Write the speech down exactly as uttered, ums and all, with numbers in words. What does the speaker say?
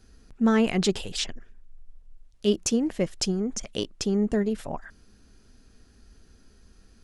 My education, eighteen fifteen to eighteen thirty-four.